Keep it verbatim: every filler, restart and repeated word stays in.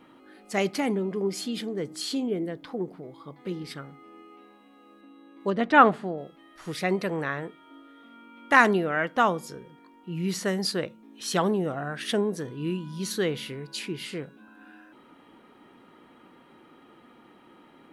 在战争中牺牲的亲人的痛苦和悲伤。我的丈夫浦山正男，大女儿道子于三岁，小女儿生子于一岁时去世。